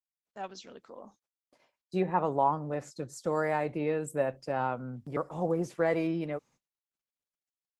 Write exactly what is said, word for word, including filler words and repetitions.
that was really cool. Do you have a long list of story ideas that um, you're always ready, you know?